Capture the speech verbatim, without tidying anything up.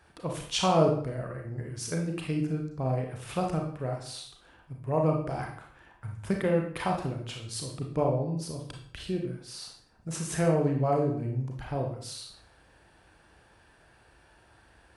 of childbearing is indicated by a flatter breast, a broader back, and thicker cartilages of the bones of the pubis, necessarily widening the pelvis.